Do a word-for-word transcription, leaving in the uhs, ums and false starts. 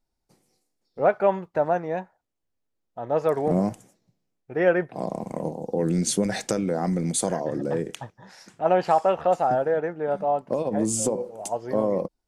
رقم تمانية Another Woman. اه. ريا ريبلي. اه والنسوان احتلوا يا عم المصارعة ولا ايه؟ انا مش هعترض خالص على ريا ريبلي، هي طبعا اه تستحق بالظبط وعظيمه جدا. اه.